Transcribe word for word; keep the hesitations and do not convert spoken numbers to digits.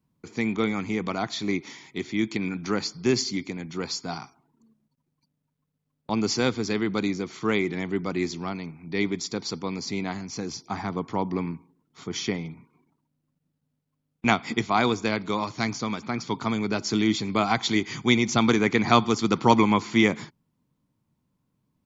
thing going on here, but actually, if you can address this, you can address that. On the surface, everybody's afraid and everybody is running. David steps up on the scene and says, I have a problem for shame. Now, if I was there, I'd go, oh, thanks so much. Thanks for coming with that solution. But actually, we need somebody that can help us with the problem of fear.